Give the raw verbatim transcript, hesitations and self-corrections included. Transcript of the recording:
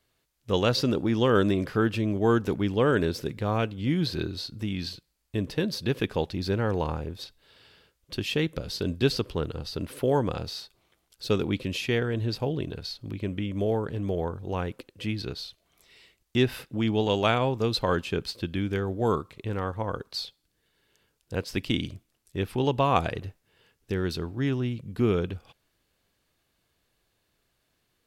The lesson that we learn, the encouraging word that we learn is that God uses these intense difficulties in our lives to shape us and discipline us and form us so that we can share in His holiness. We can be more and more like Jesus if we will allow those hardships to do their work in our hearts. That's the key. If we'll abide, there is a really good